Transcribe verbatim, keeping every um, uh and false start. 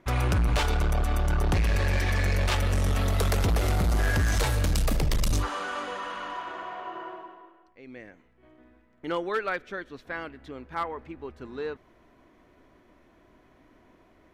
Amen. You know, Word Life Church was founded to empower people to live